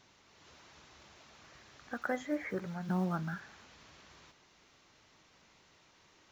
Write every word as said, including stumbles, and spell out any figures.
покажи фильмы нолана